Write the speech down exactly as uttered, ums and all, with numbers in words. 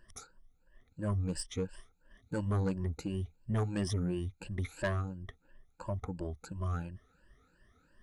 No mischief, no malignity, no misery can be found comparable to mine.